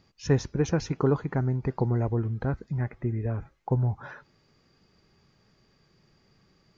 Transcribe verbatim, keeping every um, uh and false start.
Se expresa psicológicamente como la voluntad en actividad, como